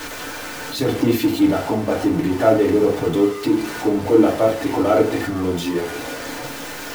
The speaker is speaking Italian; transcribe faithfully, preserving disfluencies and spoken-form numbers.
certifichi la compatibilità dei loro prodotti con quella particolare tecnologia.